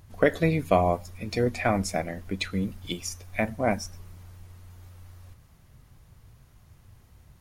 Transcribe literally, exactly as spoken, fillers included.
Quickly evolved into a town center between east and west.